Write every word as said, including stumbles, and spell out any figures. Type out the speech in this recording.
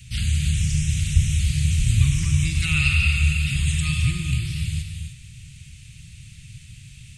Bhagavad Gita, most of you